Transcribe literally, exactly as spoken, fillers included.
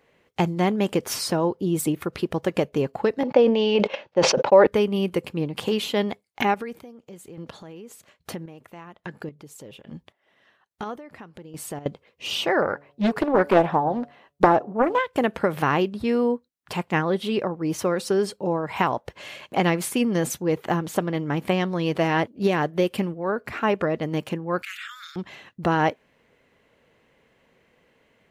and then make it so easy for people to get the equipment they need, the support they need, the communication. Everything is in place to make that a good decision. Other companies said, sure, you can work at home, but we're not going to provide you technology or resources or help. And I've seen this with um, someone in my family that, yeah, they can work hybrid and they can work at home, but